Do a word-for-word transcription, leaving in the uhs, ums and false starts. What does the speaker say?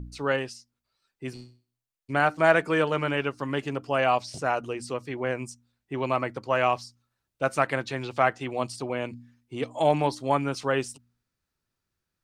race. He's mathematically eliminated from making the playoffs, sadly. So if he wins, he will not make the playoffs. That's not going to change the fact he wants to win. He almost won this race